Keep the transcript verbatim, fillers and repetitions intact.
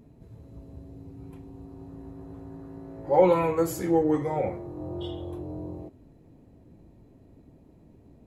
Hold on, let's see where we're going.